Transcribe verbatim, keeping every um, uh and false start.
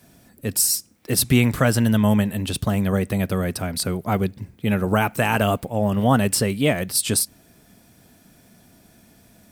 it's it's being present in the moment and just playing the right thing at the right time. So I would, you know, to wrap that up all in one, I'd say, yeah, it's just